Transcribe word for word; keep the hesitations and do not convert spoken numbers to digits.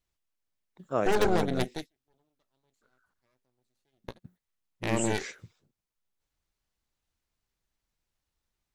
Aynen Bununla öyle. birlikte yani Yüzük.